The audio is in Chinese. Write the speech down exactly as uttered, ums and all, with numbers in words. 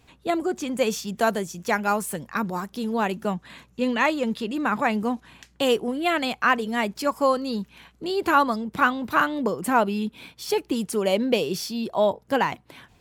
要毋过真侪时代就是将高算啊，无要紧，我你讲，用来用去，你嘛发现讲，会有影呢？阿玲爱祝贺你，你头毛芳芳无臭味，色地自然袂死乌。过来，